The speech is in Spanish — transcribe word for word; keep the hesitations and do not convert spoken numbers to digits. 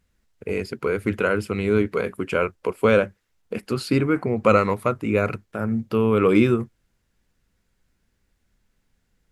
eh, se puede filtrar el sonido y puedes escuchar por fuera. Esto sirve como para no fatigar tanto el oído.